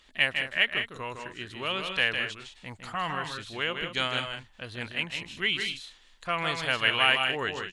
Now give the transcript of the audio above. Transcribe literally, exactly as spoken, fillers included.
After agriculture is well established and commerce is well begun, as in ancient Greece, colonies have a like origin.